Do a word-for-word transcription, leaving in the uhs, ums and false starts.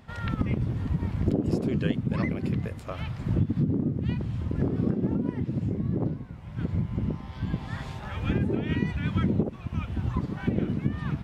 It's too deep, they're not going to kick that far.